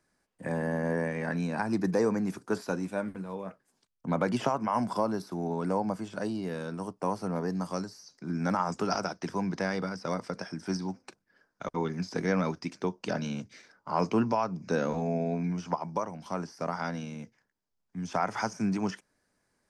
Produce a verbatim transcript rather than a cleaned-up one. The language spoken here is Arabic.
آه يعني اهلي بيتضايقوا مني في القصه دي، فاهم اللي هو ما باجيش اقعد معاهم خالص، واللي هو ما فيش اي لغه تواصل ما بيننا خالص، لان انا على طول قاعد على التليفون بتاعي بقى، سواء فاتح الفيسبوك او الانستجرام او التيك توك يعني. على طول بقعد ومش بعبرهم خالص صراحه يعني. مش عارف، حاسس ان دي مشكله.